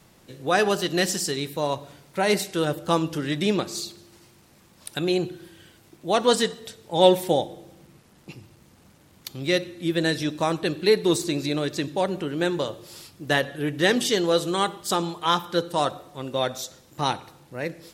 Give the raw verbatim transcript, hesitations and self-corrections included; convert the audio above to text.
Why was it necessary for Christ to have come to redeem us? I mean, what was it all for? And yet, even as you contemplate those things, you know, it's important to remember that redemption was not some afterthought on God's part, right?